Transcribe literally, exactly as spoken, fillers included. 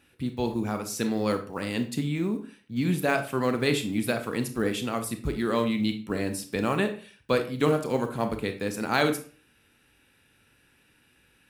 people who have a similar brand to you. Use that for motivation. Use that for inspiration. Obviously, put your own unique brand spin on it, but you don't have to overcomplicate this. And I would...